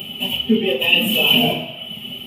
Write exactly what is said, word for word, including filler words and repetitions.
Could be a bad sign.